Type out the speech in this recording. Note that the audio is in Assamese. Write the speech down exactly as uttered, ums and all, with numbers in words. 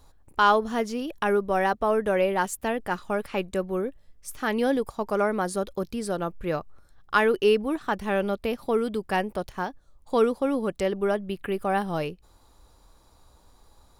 পাও ভাজী আৰু বড়া পাওৰ দৰে ৰাস্তাৰ কাষৰ খাদ্যবোৰ স্থানীয় লোকসকলৰ মাজত অতি জনপ্ৰিয় আৰু এইবোৰ সাধাৰণতে সৰু দোকান তথা সৰু সৰু হোটেলবোৰত বিক্ৰী কৰা হয়।